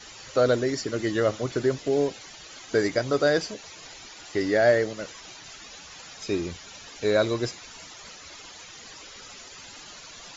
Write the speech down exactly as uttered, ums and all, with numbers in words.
todas las leyes, sino que llevas mucho tiempo dedicándote a eso, que ya es una... Sí, es algo que